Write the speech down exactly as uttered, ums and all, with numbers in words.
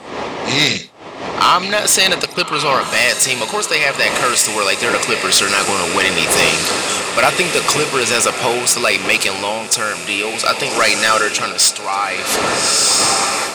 Mm. I'm not saying that the Clippers are a bad team. Of course, they have that curse to where, like, they're the Clippers, they're not going to win anything. But I think the Clippers, as opposed to, like, making long-term deals, I think right now they're trying to strive